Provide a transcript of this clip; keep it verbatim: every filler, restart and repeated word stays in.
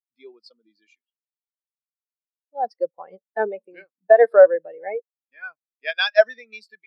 deal with some of these issues. Well, that's a good point. That would make things yeah. better for everybody, right? Yeah. Yeah, not everything needs to be